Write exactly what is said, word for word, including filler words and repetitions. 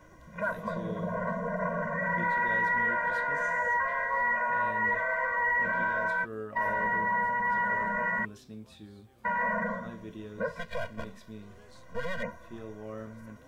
I'd like to greet you guys Merry Christmas, and thank you guys for all the support and listening to my videos. It makes me feel warm and